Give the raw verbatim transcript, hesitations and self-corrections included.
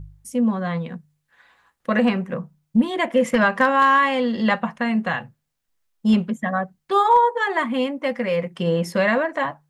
muchísimo daño. Por ejemplo, mira que se va a acabar el- la pasta dental. Y empezaba toda la gente a creer que eso era verdad.